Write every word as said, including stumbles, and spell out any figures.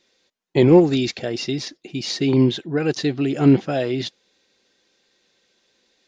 In all these cases, he seems relatively unfazed.